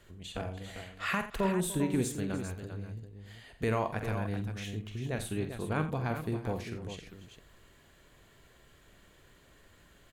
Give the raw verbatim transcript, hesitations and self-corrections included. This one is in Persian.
میشه. حتی اون سوره که بسم الله نداره، براءة عن المشرکین، در سوره توبه با حرف با شروع میشه.